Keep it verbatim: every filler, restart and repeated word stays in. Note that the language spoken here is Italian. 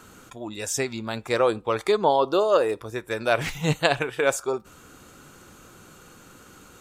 Puglia, se vi mancherò in qualche modo, e potete andarvi a riascoltare